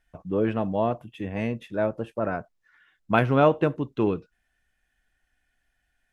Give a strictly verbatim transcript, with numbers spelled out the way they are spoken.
Dois na moto, te rente, leva tuas paradas. Mas não é o tempo todo.